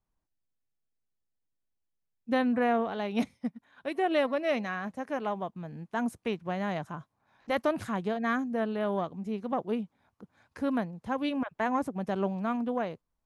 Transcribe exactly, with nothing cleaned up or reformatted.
เดินเร็วอะไรเงี้ยเอ้ยเดินเร็วก็เหนื่อยนะถ้าเกิดเราแบบเหมือนตั้งสปีดไว้หน่อยอะค่ะได้ต้นขาเยอะนะเดินเร็วอะบางทีก็แบบอุ้ยคือเหมือนถ้าวิ่งเหมือนแป้งว่ารู้สึกมันจะลงน่องด้วย